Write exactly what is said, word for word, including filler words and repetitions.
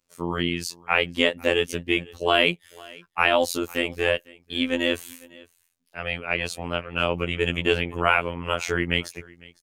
referees. I get that it's a big play. I also think that even if, I mean, I guess we'll never know, but even if he doesn't grab him, I'm not sure he makes the